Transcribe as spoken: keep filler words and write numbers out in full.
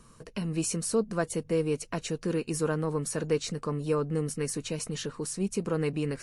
М вісімсот двадцять дев'ять А чотири із урановим сердечником є одним з найсучасніших у світі бронебійних